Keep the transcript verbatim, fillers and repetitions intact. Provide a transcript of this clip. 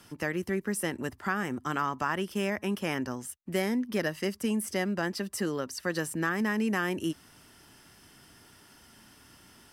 thirty-three percent with Prime on all body care and candles. Then get a fifteen-stem bunch of tulips for just nine ninety-nine each.